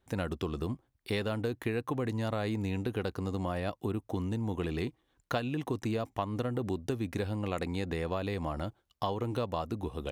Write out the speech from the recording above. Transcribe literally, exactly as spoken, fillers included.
ത്തിനടുത്തുള്ളതും ഏതാണ്ട് കിഴക്കുപടിഞ്ഞാറായി നീണ്ടുകിടക്കുന്നതുമായ ഒരു കുന്നിൻ മുകളിലെ കല്ലിൽ കൊത്തിയ പന്ത്രണ്ട് ബുദ്ധവിഗ്രഹങ്ങളടങ്ങിയ ദേവാലയമാണ് ഔറംഗബാദ് ഗുഹകൾ.